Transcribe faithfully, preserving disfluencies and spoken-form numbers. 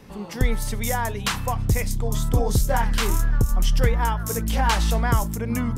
From dreams to reality, fuck Tesco store stacking. I'm straight out for the cash, I'm out for the new